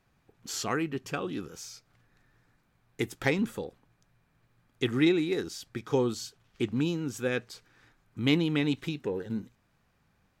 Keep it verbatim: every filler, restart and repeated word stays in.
Sorry to tell you this. It's painful. It really is, because it means that many, many people in